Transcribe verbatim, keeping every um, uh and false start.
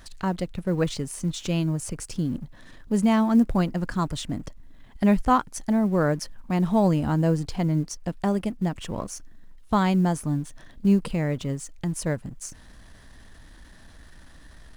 object of her wishes since Jane was sixteen, was now on the point of accomplishment, and her thoughts and her words ran wholly on those attendants of elegant nuptials, fine muslins, new carriages, and servants.